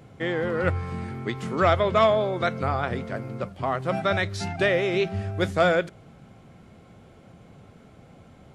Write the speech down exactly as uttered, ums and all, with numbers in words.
We travelled all that night and a part of the next day with a